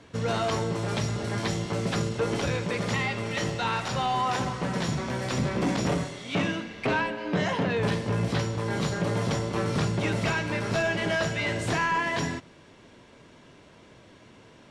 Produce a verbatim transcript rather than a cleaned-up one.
The perfect actress by far. You got me hurt. You got me burning up inside.